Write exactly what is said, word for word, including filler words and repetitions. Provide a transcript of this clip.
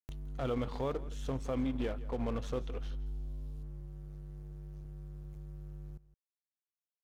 A lo mejor son familia como nosotros.